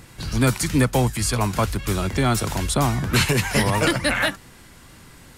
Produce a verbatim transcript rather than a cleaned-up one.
Notre titre n'est pas officiel, on ne peut pas te présenter, hein, c'est comme ça. Hein. Voilà.